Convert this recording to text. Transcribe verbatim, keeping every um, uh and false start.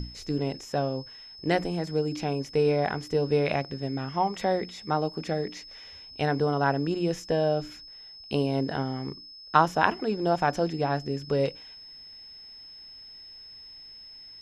students. So nothing has really changed there. I'm still very active in my home church, my local church, and I'm doing a lot of media stuff. And um, also, I don't even know if I told you guys this, but